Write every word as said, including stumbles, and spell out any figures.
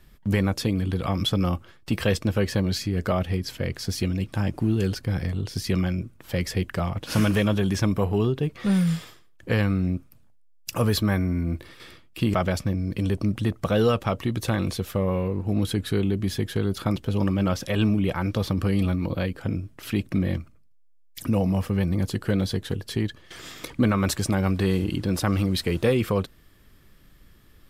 vender tingene lidt om, så når de kristne for eksempel siger, God hates facts, så siger man ikke, nej, Gud elsker alle, så siger man, facts hate God. Så man vender det ligesom på hovedet, ikke? Mm. Øhm, og hvis man kigger bare være sådan en, en lidt, lidt bredere paraplybetegnelse for homoseksuelle, biseksuelle, transpersoner, men også alle mulige andre, som på en eller anden måde er i konflikt med normer og forventninger til køn og seksualitet. Men når man skal snakke om det i den sammenhæng, vi skal i dag, i forhold